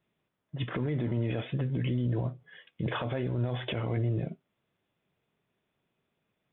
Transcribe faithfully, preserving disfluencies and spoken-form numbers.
Diplômé de l'Université de l'Illinois, il travaille au North Carolina.